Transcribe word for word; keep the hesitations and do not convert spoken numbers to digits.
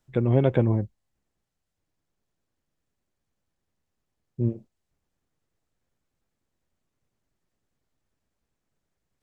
كانوا هنا كانوا هنا. مم.